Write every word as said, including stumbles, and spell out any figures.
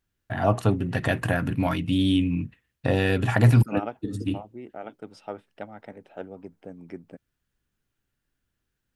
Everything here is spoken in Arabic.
يعني علاقتك بالدكاترة بالمعيدين، آه، بالحاجات بص، انا المهمة علاقتي دي. باصحابي علاقتي باصحابي في الجامعه كانت حلوه جدا جدا.